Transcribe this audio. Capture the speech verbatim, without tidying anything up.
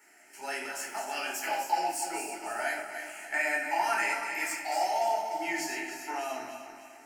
Playlist. I love it. It's called Old School, all right? And on it is all music from